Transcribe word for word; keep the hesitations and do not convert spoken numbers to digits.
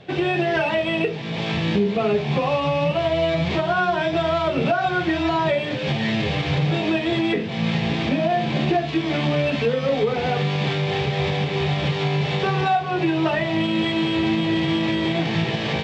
Tonight, you might fall and find the love of your life. Believe can catch you with her web. The love of your life.